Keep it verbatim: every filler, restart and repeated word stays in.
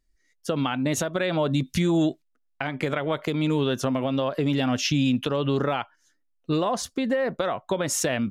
insomma ne sapremo di più anche tra qualche minuto, insomma, quando Emiliano ci introdurrà l'ospite. Però come sempre